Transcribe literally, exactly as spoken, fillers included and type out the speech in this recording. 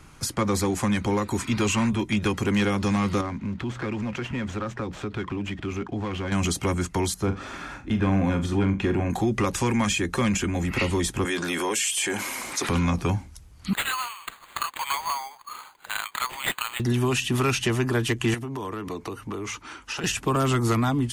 Spada zaufanie Polaków i do rządu, i do premiera Donalda Tuska. Równocześnie wzrasta odsetek ludzi, którzy uważają, że sprawy w Polsce idą w złym kierunku. Platforma się kończy, mówi Prawo i Sprawiedliwość. Co pan na to? Sprawiedliwości wreszcie wygrać jakieś wybory, bo to chyba już sześć porażek za nami.